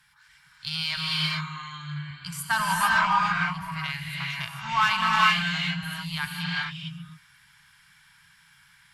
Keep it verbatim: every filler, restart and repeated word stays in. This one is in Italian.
e, um, e sta roba però fa la differenza, cioè o hai la tua agenzia che